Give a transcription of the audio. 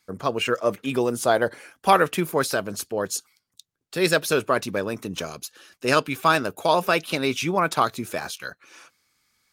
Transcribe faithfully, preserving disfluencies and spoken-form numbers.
and publisher of Eagle Insider, part of two forty-seven Sports. Today's episode is brought to you by LinkedIn Jobs. They help you find the qualified candidates you want to talk to faster.